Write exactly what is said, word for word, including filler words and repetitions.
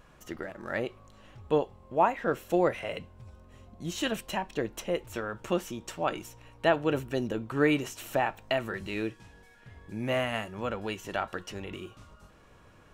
Instagram, right? But why her forehead? You should have tapped her tits or her pussy twice. That would have been the greatest fap ever, dude. Man, what a wasted opportunity.